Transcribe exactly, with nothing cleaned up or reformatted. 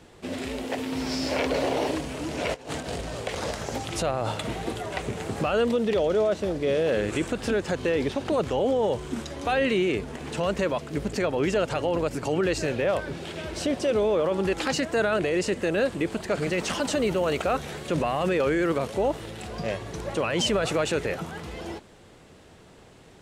자, 많은 분들이 어려워하시는 게 리프트를 탈 때 이게 속도가 너무 빨리 저한테 막 리프트가 막 의자가 다가오는 것 같아서 겁을 내시는데요. 실제로 여러분들이 타실 때랑 내리실 때는 리프트가 굉장히 천천히 이동하니까 좀 마음의 여유를 갖고 예, 좀 안심하시고 하셔도 돼요.